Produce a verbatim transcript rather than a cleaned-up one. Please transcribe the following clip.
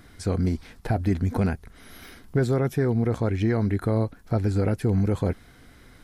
نظامی تبدیل می کند. وزارت امور خارجه آمریکا و وزارت امور خارجه